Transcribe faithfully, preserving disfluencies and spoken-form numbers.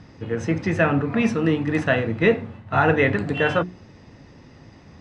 Okay, sixty-seven rupees வந்து increase ஆயிருக்கு Bharathi Airtel because of